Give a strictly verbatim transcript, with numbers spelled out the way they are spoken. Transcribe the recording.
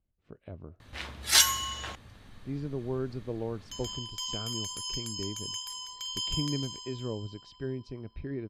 forever. These are the words of the Lord spoken to Samuel for King David. The kingdom of Israel was experiencing a period of